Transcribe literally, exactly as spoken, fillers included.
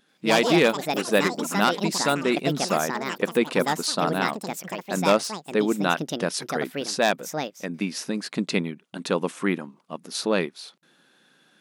The idea was that it would not be Sunday inside if they kept the sun out, and thus they would not desecrate the Sabbath, and these things continued until the freedom of the slaves.